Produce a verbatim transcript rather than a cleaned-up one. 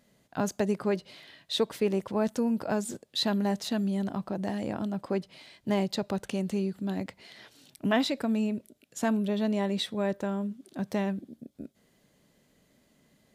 Az pedig, hogy sokfélék voltunk, az sem lett semmilyen akadálya annak, hogy ne egy csapatként éljük meg. A másik, ami számomra zseniális volt a, a te